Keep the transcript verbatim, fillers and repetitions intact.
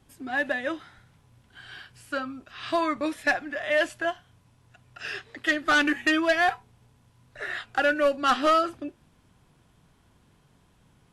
It's my bail. Some horribles happened to Esther. I can't find her anywhere. I don't know if my husband